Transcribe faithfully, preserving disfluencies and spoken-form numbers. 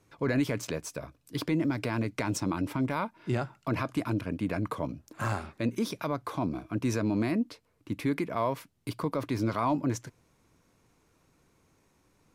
Oder nicht als Letzter. Ich bin immer gerne ganz am Anfang da ja. und habe die anderen, die dann kommen. Ah. Wenn ich aber komme und dieser Moment, die Tür geht auf, ich gucke auf diesen Raum und es